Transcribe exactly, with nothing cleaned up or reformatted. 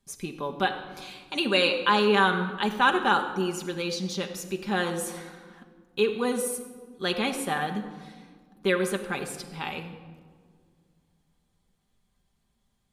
people. But anyway, I um I thought about these relationships because it was, like I said, there was a price to pay.